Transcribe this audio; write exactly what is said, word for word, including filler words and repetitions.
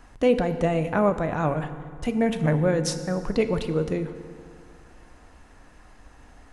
Day by day, hour by hour, take note of my words, I will predict what he will do.